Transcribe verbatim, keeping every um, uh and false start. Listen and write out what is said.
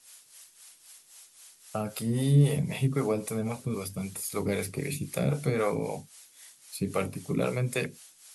Aquí en México igual tenemos pues bastantes lugares que visitar, pero sí particularmente.